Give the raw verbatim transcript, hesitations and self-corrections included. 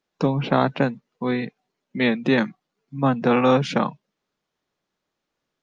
东沙镇为缅甸曼德勒省。